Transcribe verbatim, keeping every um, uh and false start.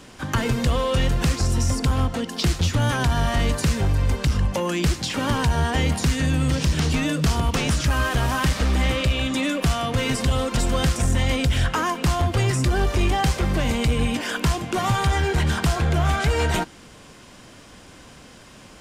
I know it hurts to smile, but you try to. Oh, you try to. You always try to hide the pain. You always know just what to say. I always look the other way. I'm blind, I'm blind.